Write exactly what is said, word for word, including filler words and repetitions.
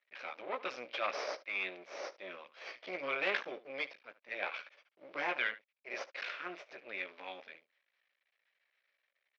The world doesn't just stand still. Rather, it is constantly evolving.